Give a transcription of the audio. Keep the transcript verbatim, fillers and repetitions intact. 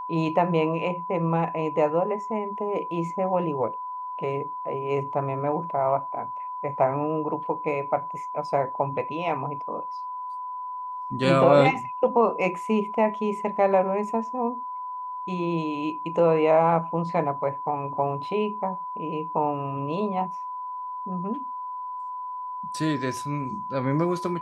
Y también este, ma- eh, de adolescente hice voleibol, que eh, también me gustaba bastante. Estaba en un grupo que partici- o sea, competíamos y todo eso. Y Yo, todavía ese grupo existe aquí cerca de la organización y, y todavía funciona pues con, con chicas y con niñas. Ujú. sí, es un- a mí me gusta mucho.